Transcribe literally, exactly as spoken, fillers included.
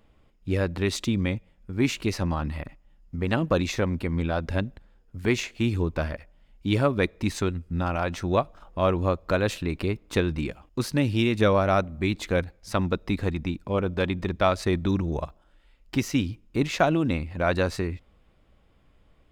यह दृष्टि में विष के समान है। बिना परिश्रम के मिला धन विष ही होता है। यह व्यक्ति सुन नाराज हुआ और वह कलश लेके चल दिया। उसने हीरे जवाहरात बेचकर संपत्ति खरीदी और दरिद्रता से दूर हुआ। किसी ईर्ष्यालु ने राजा से